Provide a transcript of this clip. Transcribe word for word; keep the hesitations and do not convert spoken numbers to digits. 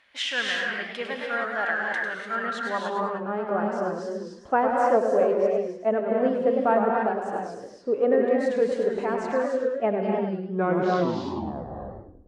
Sherman had given her a letter to an earnest woman with eyeglasses, plaid silk wigs, and a belief in Bible classes, who introduced her to the pastor and the men. Nice.